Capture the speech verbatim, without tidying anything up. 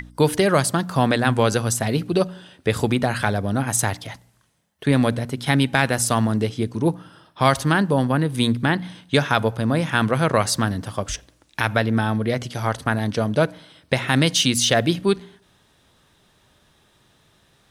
گفته راسمن کاملا واضح و صریح بود و به خوبی در خلبانا اثر کرد. توی مدت کمی بعد از ساماندهی گروه، هارتمن به عنوان وینگمن یا هواپیمای همراه راسمن انتخاب شد. اولین مأموریتی که هارتمن انجام داد به همه چیز شبیه بود